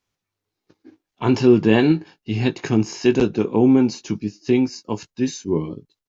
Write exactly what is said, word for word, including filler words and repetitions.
Until then, he had considered the omens to be things of this world.